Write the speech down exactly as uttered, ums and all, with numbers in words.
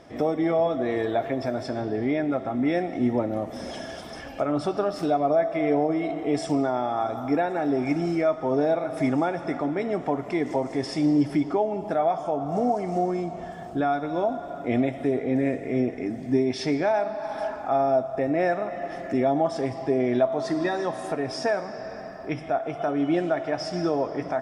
De la Agencia Nacional de Vivienda también, y bueno, para nosotros la verdad que hoy es una gran alegría poder firmar este convenio. ¿Por qué? Porque significó un trabajo muy muy largo en este, en, en, de llegar a tener, digamos, este, la posibilidad de ofrecer esta, esta vivienda que ha sido esta